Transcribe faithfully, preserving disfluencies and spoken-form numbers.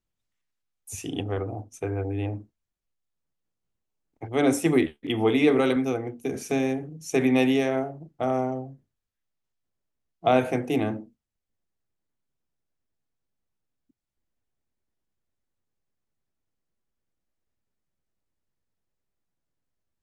Sí, es verdad, se tendría. Bueno, sí, pues, y Bolivia probablemente también te- se, se alinearía a, a Argentina.